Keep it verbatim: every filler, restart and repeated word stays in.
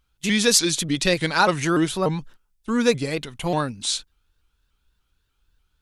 Jesus is to be taken out of Jerusalem through the Gate of Thorns.